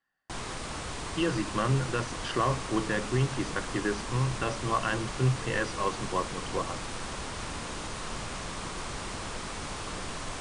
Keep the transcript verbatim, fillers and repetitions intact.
Hier sieht man das Schlauchboot der Greenpeace-Aktivisten, das nur einen fünf PS Außenbordmotor hat.